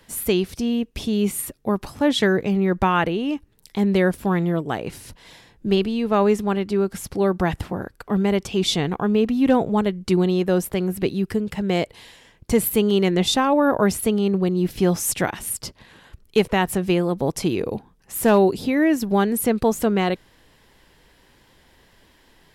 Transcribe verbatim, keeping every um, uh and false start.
safety, peace, or pleasure in your body and therefore in your life. Maybe you've always wanted to explore breath work or meditation, or maybe you don't want to do any of those things, but you can commit to singing in the shower or singing when you feel stressed, if that's available to you. So here is one simple somatic